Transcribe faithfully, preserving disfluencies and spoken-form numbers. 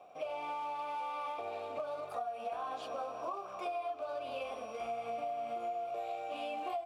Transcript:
Был кояш, был